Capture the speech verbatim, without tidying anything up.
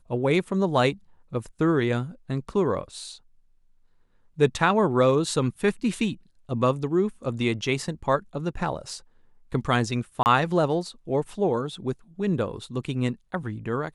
away from the light of Thuria and Cluros. The tower rose some fifty feet above the roof of the adjacent part of the palace, comprising five levels or floors with windows looking in every direction.